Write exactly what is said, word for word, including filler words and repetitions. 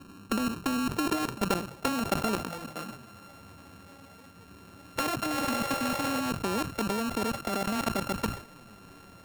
Sebelum virus corona